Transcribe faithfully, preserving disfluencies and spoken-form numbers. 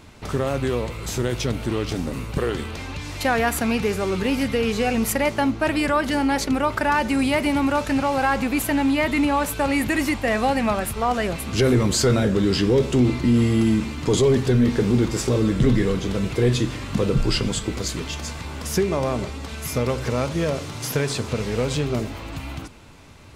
Radio srećan ti rođendan, prvi. Ćao, ja sam Ida iz Lollobrigide i želim sretan prvi rođendan na našem rock radiju, jedinom rock'n'roll radiju. Vi ste nam jedini ostali, izdržite, volimo vas, Lola i Osman. Želim vam sve najbolje u životu i pozovite me kad budete slavili drugi rođendan i treći, pa da pušemo skupa svječice. Svima vama sa rock radija srećan prvi rođendan.